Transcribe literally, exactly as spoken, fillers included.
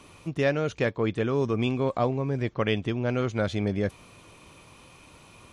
vinte anos que acoitelou o domingo a un home de corenta e un anos nas inmediacións